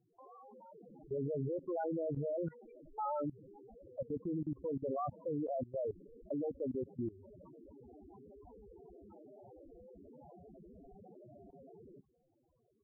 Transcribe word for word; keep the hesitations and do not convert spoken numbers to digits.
There's a zip line as well. Um, opportunity for the last thing as well. I'll look at this view.